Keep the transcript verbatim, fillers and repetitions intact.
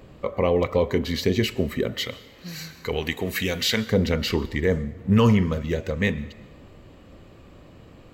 La paraula clau que existeix és confiança, que vol dir confiança en que ens en sortirem, no immediatament.